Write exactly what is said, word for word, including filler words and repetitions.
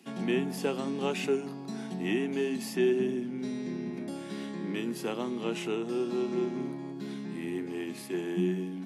Мен саған ғашық емесем, мен саған ғашық емесем.